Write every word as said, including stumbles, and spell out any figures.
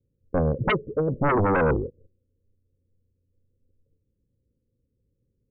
Uh, it's absolutely hilarious.